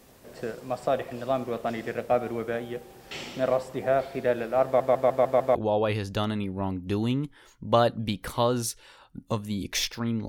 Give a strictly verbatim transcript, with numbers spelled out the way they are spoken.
مصالح النظام الوطني للرقابة الوبائية من رصدها خلال الأربع. Huawei has done any wrongdoing, but because of the extreme